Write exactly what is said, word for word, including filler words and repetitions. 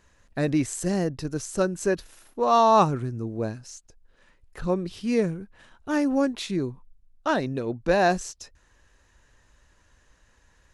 And he said to the sunset far in the west, "Come here, I want you, I know best."